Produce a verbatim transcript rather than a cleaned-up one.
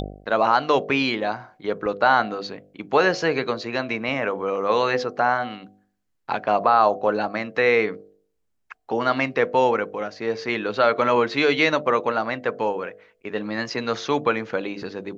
trabajando pila y explotándose. Y puede ser que consigan dinero, pero luego de eso están acabados con la mente, con una mente pobre, por así decirlo, ¿sabes? Con los bolsillos llenos, pero con la mente pobre. Y terminan siendo súper infelices ese tipo.